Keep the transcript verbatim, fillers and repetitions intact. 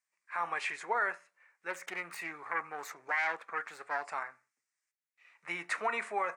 how much she's worth, let's get into her most wild purchase of all time. The twenty-four